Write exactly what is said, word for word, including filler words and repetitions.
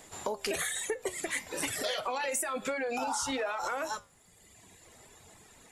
Ok. On va laisser un peu le nouchi là, hein.